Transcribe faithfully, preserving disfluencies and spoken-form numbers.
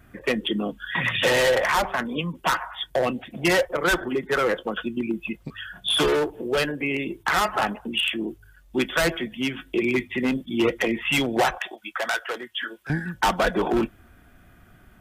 you know, uh, has an impact on their regulatory responsibility. So when they have an issue, we try to give a listening ear and see what we can actually do about the whole